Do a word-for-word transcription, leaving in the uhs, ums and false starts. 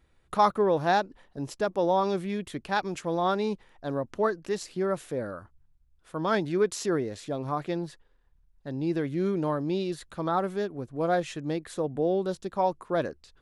Cockerel hat, and step along of you to Captain Trelawney and report this here affair. For mind you, it's serious, young Hawkins, and neither you nor me's come out of it with what I should make so bold as to call credit.